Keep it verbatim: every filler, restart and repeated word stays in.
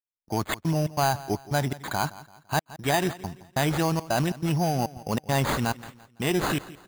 ご注文はお決まりですか？はい、ギャルソン、会場のラム日本をお願いします。メルシー。